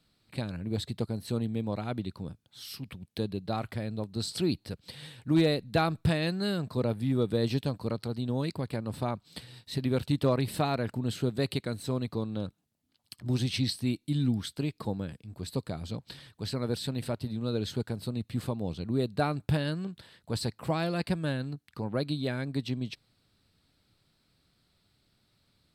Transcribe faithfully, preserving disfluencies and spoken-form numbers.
Lui ha scritto canzoni memorabili come su tutte The Dark End of the Street. Lui è Dan Penn, ancora vivo e vegeto, ancora tra di noi. Qualche anno fa si è divertito a rifare alcune sue vecchie canzoni con musicisti illustri, come in questo caso. Questa è una versione infatti di una delle sue canzoni più famose. Lui è Dan Penn, questa è Cry Like a Man con Reggie Young e Jimmy Jones.